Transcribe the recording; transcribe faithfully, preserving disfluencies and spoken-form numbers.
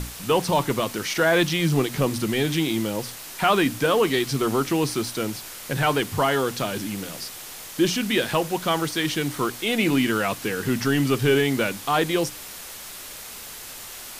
They'll talk about their strategies when it comes to managing emails, how they delegate to their virtual assistants, and how they prioritize emails. This should be a helpful conversation for any leader out there who dreams of hitting that ideal